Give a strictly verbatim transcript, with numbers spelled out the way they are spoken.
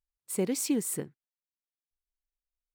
セルシウス。